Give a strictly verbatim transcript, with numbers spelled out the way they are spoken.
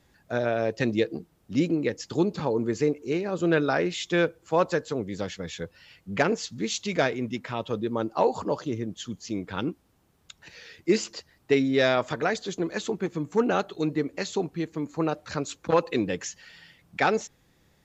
äh, tendierten, liegen jetzt drunter und wir sehen eher so eine leichte Fortsetzung dieser Schwäche. Ganz wichtiger Indikator, den man auch noch hier hinzuziehen kann, ist der Vergleich zwischen dem S und P fünfhundert und dem S und P fünfhundert Transportindex. Ganz